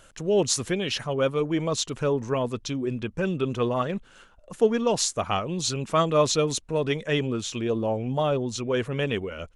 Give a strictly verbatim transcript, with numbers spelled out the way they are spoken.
Towards the finish, however, we must have held rather too independent a line, for we lost the hounds and found ourselves plodding aimlessly along miles away from anywhere,